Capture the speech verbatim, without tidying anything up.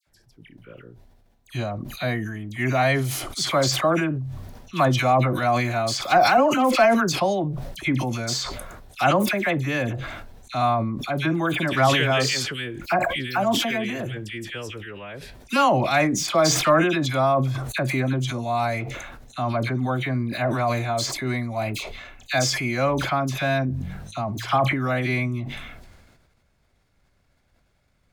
to be better. Yeah, I agree, dude. I've so I started my job at Rally House. I, I don't know if I ever told people this. I don't think I did. Um, I've been working at Rally House. I, I don't think I did. The details of your life? No, I so I started a job at the end of July. Um, I've been working at Rally House doing like S E O content, um, copywriting.